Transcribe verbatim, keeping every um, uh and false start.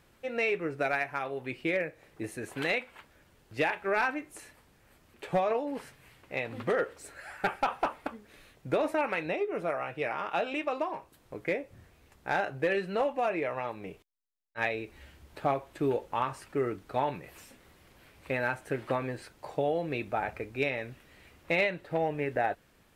The neighbors that I have over here is a snake, jackrabbits, turtles, and birds. Those are my neighbors around here. I, I live alone, okay? Uh, there is nobody around me. I talked to Oscar Gomez, and Oscar Gomez called me back again and told me that